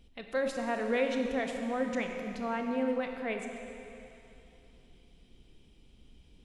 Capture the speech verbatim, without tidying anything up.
At first I had a raging thirst for more drink until I nearly went crazy.